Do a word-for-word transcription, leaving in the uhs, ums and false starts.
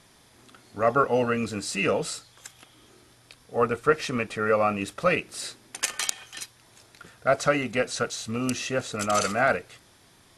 rubber O-rings and seals, or the friction material on these plates. That's how you get such smooth shifts in an automatic.